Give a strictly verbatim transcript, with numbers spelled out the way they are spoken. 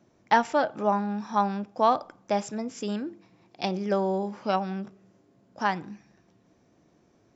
Alfred Wong Hong Kwok Desmond Sim and Loh Hoong Kwan